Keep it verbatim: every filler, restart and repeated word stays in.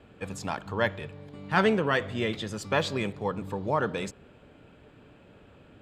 if it's not corrected. Having the right pH is especially important for water-based